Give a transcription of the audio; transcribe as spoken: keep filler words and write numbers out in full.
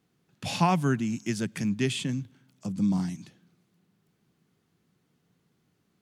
Poverty is a condition of the mind.